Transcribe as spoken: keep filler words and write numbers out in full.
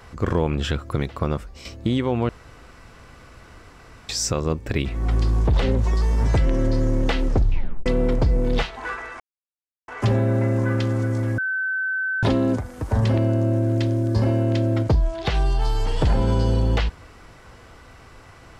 огромнейших комик-конов. И его можно часа за три.